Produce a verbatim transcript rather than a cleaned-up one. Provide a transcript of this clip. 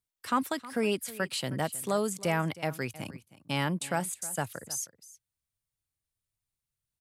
Conflict creates friction that slows down everything, and trust suffers.